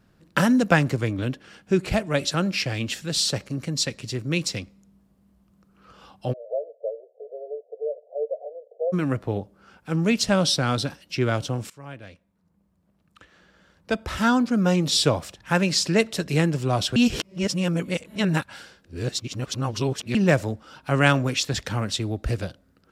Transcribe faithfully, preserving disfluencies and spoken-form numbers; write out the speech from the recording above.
and the Bank of England, who kept rates unchanged for the second consecutive meeting. On Wednesday, we see the release of the October unemployment report, and retail sales are due out on Friday. The pound remains soft, having slipped at the end of last week in that level around which the currency will pivot.